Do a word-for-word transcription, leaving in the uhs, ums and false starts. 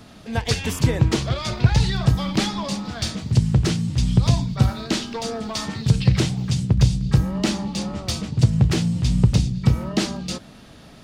And I ate the skin. And I'll tell you another thing. Somebody stole my piece of chicken.